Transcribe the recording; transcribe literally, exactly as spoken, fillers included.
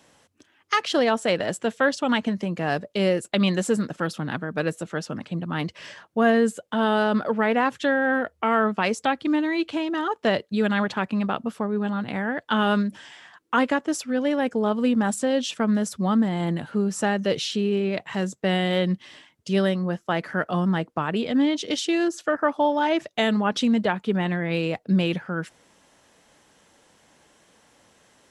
Actually, I'll say this. The first one I can think of is, I mean, this isn't the first one ever, but it's the first one that came to mind, was um, right after our Vice documentary came out that you and I were talking about before we went on air. Um, I got this really like lovely message from this woman who said that she has been dealing with like her own like body image issues for her whole life, and watching the documentary made her